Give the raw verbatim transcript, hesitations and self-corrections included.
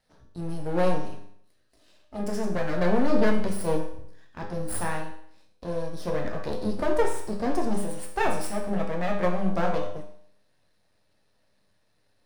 y me duele. Entonces, bueno, de una yo empecé a pensar, eh, dije, bueno, ok, ¿y cuántos, ¿y cuántos meses estás? O sea, como la primera pregunta de,